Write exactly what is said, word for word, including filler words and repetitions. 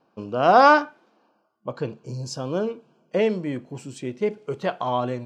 bakın insanın en büyük hususiyeti hep öte alem.